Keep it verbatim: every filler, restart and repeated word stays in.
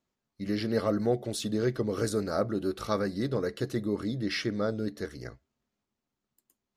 Il est généralement considéré comme raisonnable de travailler dans la catégorie des schémas noethériens.